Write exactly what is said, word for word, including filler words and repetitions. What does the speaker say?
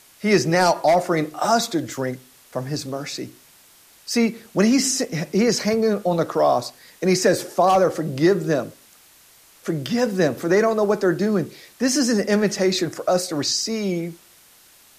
He is now offering us to drink from his mercy. See, when he's, he is hanging on the cross and he says, Father, forgive them. Forgive them, for they don't know what they're doing. This is an invitation for us to receive